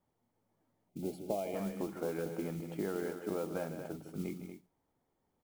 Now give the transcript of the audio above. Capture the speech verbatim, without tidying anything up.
The spy infiltrated the interior to a vent and sneaked